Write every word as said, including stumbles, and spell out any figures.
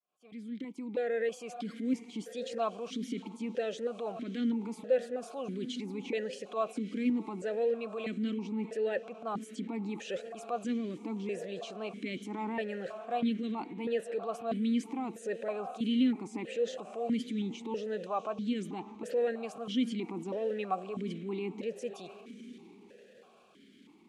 В результате удара российских войск частично обрушился пятиэтажный дом. По данным Государственной службы чрезвычайных ситуаций Украины, под завалами были обнаружены тела пятнадцати погибших. Из-под завалов также извлечены пятеро раненых. Ранее глава Донецкой областной администрации Павел Кириленко сообщил, что полностью уничтожены два подъезда. По словам местных жителей, под завалами могли быть более тридцати.